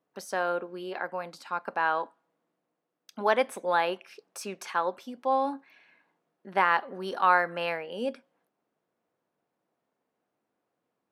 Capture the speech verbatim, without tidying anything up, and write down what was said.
episode, we are going to talk about what it's like to tell people that we are married